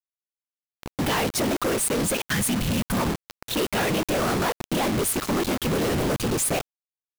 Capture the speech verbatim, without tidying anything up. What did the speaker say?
গাৰ্জনে কৈছিল যে আজি ভিৰ কম, সেইকাৰণে তেওঁ আমাক ইয়াত বেছি সময় থাকিবলৈ অনুমতি দিছে।